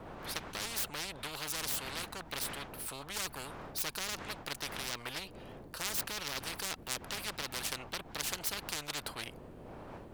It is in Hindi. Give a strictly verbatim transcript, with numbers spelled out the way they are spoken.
सत्ताईस मई दो हज़ार सोलह को प्रस्तुत फोबिया को सकारात्मक प्रतिक्रिया मिली, खासकर राधिका आप्टे के प्रदर्शन पर प्रशंसा केंद्रित हुई।